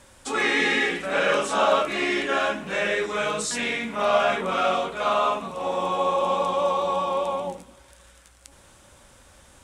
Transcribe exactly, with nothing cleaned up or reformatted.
Sweet fields of Eden, they will sing my welcome home.